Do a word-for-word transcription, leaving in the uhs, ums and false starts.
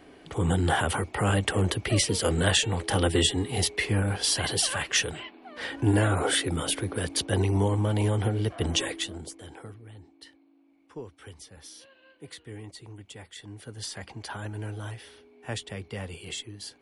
Woman have her pride torn to pieces on national television is pure satisfaction. Now she must regret spending more money on her lip injections than her rent. Poor princess, experiencing rejection for the second time in her life. Hashtag daddy issues.